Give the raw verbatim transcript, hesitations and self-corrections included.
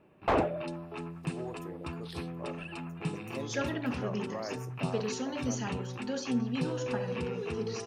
Son hermafroditas, pero son necesarios dos individuos para reproducirse.